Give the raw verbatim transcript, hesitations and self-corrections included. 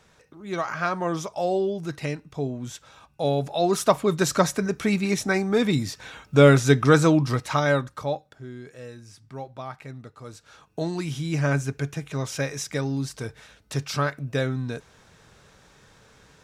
you know, it hammers all the tent poles of all the stuff we've discussed in the previous nine movies. There's the grizzled retired cop who is brought back in because only he has the particular set of skills to, to track down the